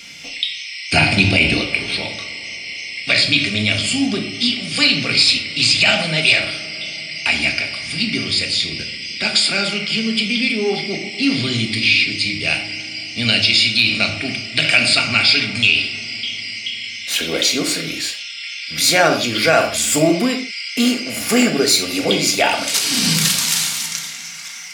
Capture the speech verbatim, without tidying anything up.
Так не пойдет, дружок. Возьми-ка меня в зубы и выброси из ямы наверх. А я как выберусь отсюда, так сразу кину тебе веревку и вытащу тебя. Иначе сидеть нам тут до конца наших дней. Согласился лис, взял ежа в зубы и выбросил его из ямы.